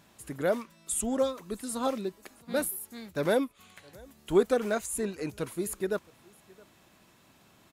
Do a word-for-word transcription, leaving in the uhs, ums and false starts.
انستجرام صوره بتظهر لك بس. تمام. تويتر نفس الانترفيس كده